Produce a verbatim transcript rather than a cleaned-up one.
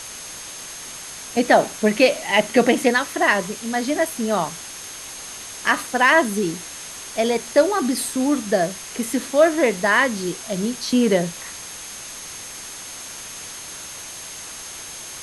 Então, porque é porque eu pensei na frase. Imagina assim, ó, a frase ela é tão absurda que se for verdade é mentira.